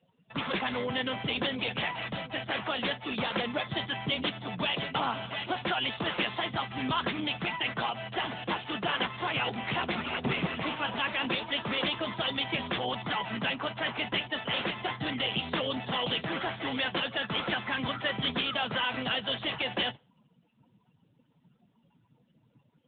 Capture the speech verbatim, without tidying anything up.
Kanonen und Säbeln gepackt. Deshalb verlierst du ja, dein Rap-Shit ist nämlich zu wack. Ah, was soll ich mit dir? Scheiß auf den machen, ich fick deinen Kopf. Dann hast du danach zwei Augenklappen. Ich vertrag angeblich wenig und soll mich jetzt totsaufen. Dein Konzept gedeckt ist echt, das finde ich schon traurig. Dass du mehr sollst als ich, das kann grundsätzlich jeder sagen. Also schick es erst